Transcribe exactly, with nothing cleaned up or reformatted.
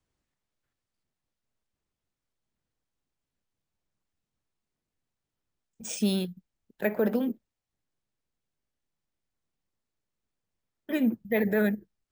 Sí, recuerdo un, perdón.